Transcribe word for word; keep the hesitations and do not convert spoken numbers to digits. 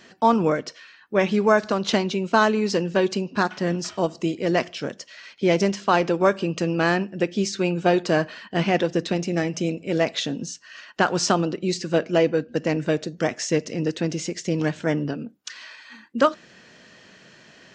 onward, where he worked on changing values and voting patterns of the electorate. He identified the Workington man, the key swing voter, ahead of the twenty nineteen elections. That was someone that used to vote Labour but then voted Brexit in the twenty sixteen referendum. Doctor